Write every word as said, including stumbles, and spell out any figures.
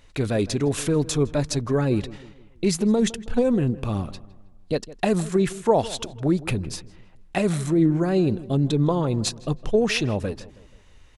excavated or filled to a better grade, is the most permanent part. Yet every frost weakens, every rain undermines a portion of it.